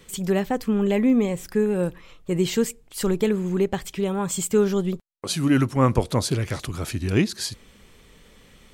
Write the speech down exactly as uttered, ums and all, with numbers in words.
Cycle de la F A, tout le monde l'a lu, mais est-ce qu'il euh, y a des choses sur lesquelles vous voulez particulièrement insister aujourd'hui ? Si vous voulez, le point important, c'est la cartographie des risques. C'est